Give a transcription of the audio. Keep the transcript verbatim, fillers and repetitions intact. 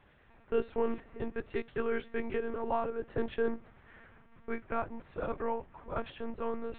This one in particular has been getting a lot of attention. We've gotten several questions on this